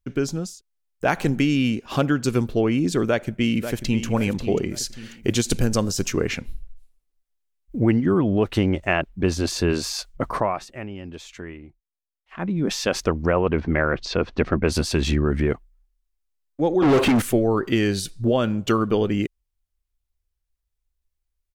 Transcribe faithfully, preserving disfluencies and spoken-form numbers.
business. That can be hundreds of employees, or that could be that fifteen, could be twenty fifteen, employees. fifteen. It just depends on the situation. When you're looking at businesses across any industry, how do you assess the relative merits of different businesses you review? What we're looking for is, one, durability.